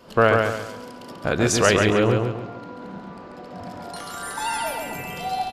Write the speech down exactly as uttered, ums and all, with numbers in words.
Right. At this rate, you will.